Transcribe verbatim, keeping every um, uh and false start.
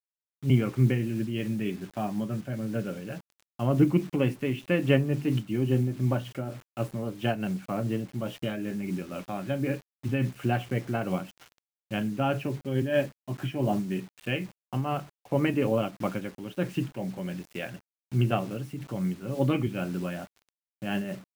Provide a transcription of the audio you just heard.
New York'un belirli bir yerindeyizdir falan. Modern Family'de de öyle. Ama The Good Place'te işte cennete gidiyor. Cennetin başka, aslında cehennem falan. Cennetin başka yerlerine gidiyorlar falan. Yani bir, bir de flashback'ler var. Yani daha çok böyle akış olan bir şey. Ama komedi olarak bakacak olursak sitcom komedisi yani. Mizahları sitcom mizahı. O da güzeldi bayağı. Yani